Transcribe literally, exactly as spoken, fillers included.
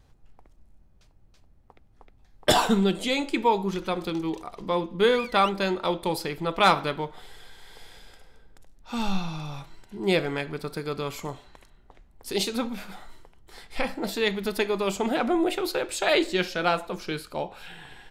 No dzięki Bogu, że tamten był, był tamten autosave, naprawdę, bo nie wiem, jakby do tego doszło. W sensie to... Znaczy, jakby do tego doszło, no ja bym musiał sobie przejść jeszcze raz to wszystko.